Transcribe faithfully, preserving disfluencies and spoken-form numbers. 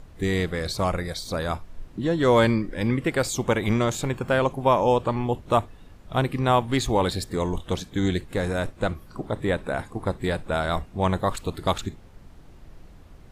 T V-sarjassa. Ja, ja joo, en, en mitenkään superinnoissani tätä elokuvaa oota, mutta ainakin nämä on visuaalisesti ollut tosi tyylikkäitä, että kuka tietää, kuka tietää. Ja vuonna kaksituhattakaksikymmentä